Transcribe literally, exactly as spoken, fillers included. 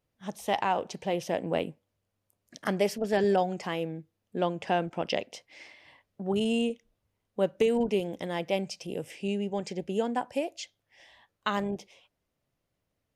had set out to play a certain way. And this was a long time, long-term project. We were building an identity of who we wanted to be on that pitch. And